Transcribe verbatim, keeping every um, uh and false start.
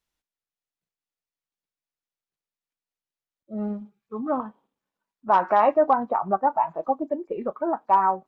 Ừ, đúng rồi. Và cái cái quan trọng là các bạn phải có cái tính kỷ luật rất là cao.